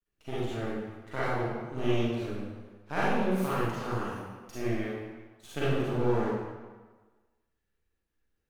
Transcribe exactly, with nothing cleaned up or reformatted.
kids are travel needs, and how do you find time to spend with the Lord?